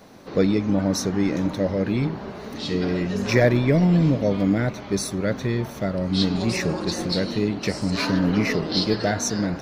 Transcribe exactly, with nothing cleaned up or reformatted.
با یک محاسبه انتحاری جریان مقاومت به صورت فراملی شد، به صورت جهان شمولی شد. دیگه بحث منطقه